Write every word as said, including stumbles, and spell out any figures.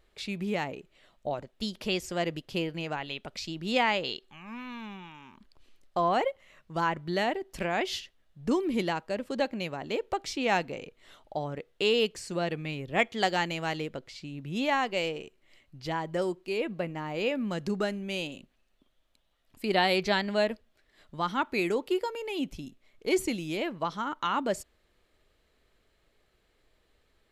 पक्षी भी आए और तीखे स्वर बिखेरने वाले पक्षी भी आए। और वार्बलर, थ्रश, दुम हिलाकर फुदकने वाले पक्षी आ गए और एक स्वर में रट लगाने वाले पक्षी भी आ गए जादव के बनाए मधुबन में। फिर आए जानवर। वहां पेड़ों की कमी नहीं थी, इसलिए वहां आ बस